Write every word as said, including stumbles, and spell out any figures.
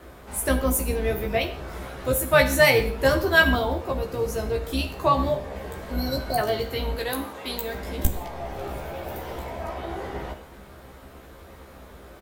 Estão conseguindo me ouvir bem? Você pode usar ele tanto na mão, como eu estou usando aqui, como no Nutella. Ele tem um grampinho aqui.